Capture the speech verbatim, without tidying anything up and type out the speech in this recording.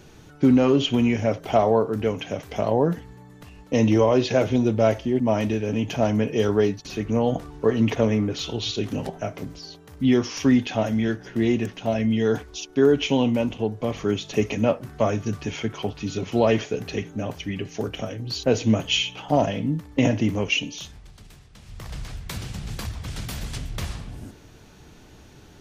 who knows when you have power or don't have power. And you always have in the back of your mind at any time an air raid signal or incoming missile signal happens. Your free time, your creative time, your spiritual and mental buffer is taken up by the difficulties of life that take now three to four times as much time and emotions.